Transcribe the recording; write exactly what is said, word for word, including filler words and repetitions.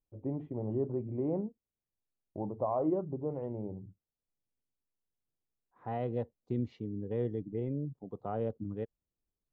بتمشي من غير رجلين وبتعيط بدون عينين. حاجة بتمشي من غير رجلين وبتعيط من غير